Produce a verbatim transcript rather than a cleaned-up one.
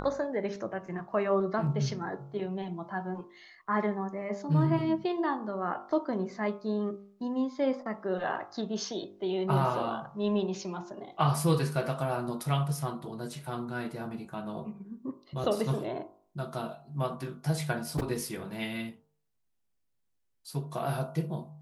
と住んでる人たちの雇用を奪ってしまうっていう面も多分あるので、その辺フィンランドは特に最近移民政策が厳しいっていうニュースは耳にしますね。ああ、そうですか。だからあのトランプさんと同じ考えでアメリカの、まあ、そうですね。なんか、まあ、で確かにそうですよね。そっか、あ、でも